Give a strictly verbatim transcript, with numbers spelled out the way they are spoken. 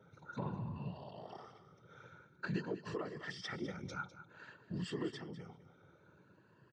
그리고 쿨하게 다시 자리에 앉아 웃음을 참으며